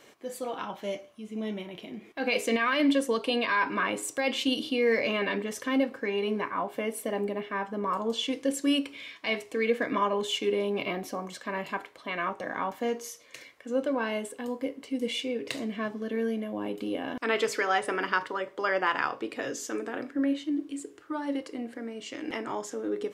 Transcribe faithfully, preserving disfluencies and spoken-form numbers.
this little outfit using my mannequin. Okay, so now I'm just looking at my spreadsheet here and I'm just kind of creating the outfits that I'm gonna have the models shoot this week. I have three different models shooting, and so I'm just kind of have to plan out their outfits, because otherwise I will get to the shoot and have literally no idea. And I just realized I'm gonna have to like blur that out because some of that information is private information, and also it would give